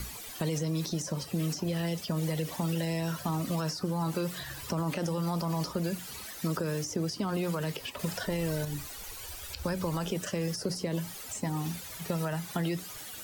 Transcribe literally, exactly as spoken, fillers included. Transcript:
Enfin, les amis qui sortent fumer une cigarette, qui ont envie d'aller prendre l'air. Enfin, on reste souvent un peu dans l'encadrement, dans l'entre-deux. Donc euh, c'est aussi un lieu, voilà, que je trouve très, euh, ouais, pour moi qui est très social. C'est un, voilà, un lieu